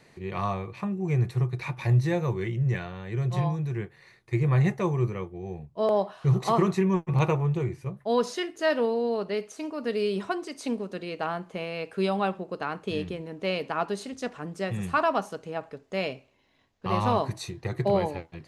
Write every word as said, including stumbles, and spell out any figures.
이, 아, 한국에는 저렇게 다 반지하가 왜 있냐, 이런 어, 질문들을 되게 많이 했다고 그러더라고. 어, 혹시 그런 아, 질문 받아본 적 있어? 어, 실제로 내 친구들이, 현지 친구들이 나한테 그 영화를 보고 나한테 음, 얘기했는데, 나도 실제 반지하에서 음. 살아봤어, 대학교 때. 아, 그래서, 그치. 대학교 때 많이 어, 살지.